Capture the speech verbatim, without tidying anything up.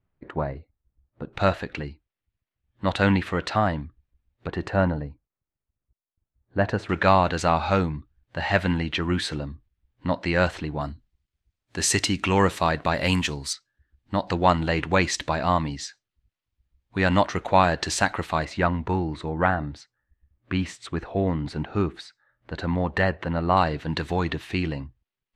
way, but perfectly, not only for a time, but eternally. Let us regard as our home the heavenly Jerusalem, not the earthly one, the city glorified by angels, not the one laid waste by armies. We are not required to sacrifice young bulls or rams, beasts with horns and hoofs that are more dead than alive and devoid of feeling.